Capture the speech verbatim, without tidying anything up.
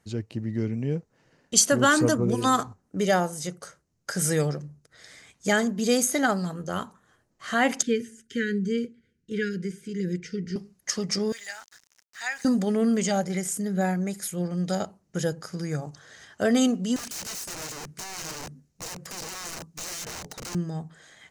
olacak gibi görünüyor. İşte ben Yoksa de böyle buna birazcık kızıyorum. Yani bireysel anlamda herkes kendi iradesiyle ve çocuk çocuğuyla her gün bunun mücadelesini vermek zorunda bırakılıyor. Örneğin bir ülkede yapılıyor mu?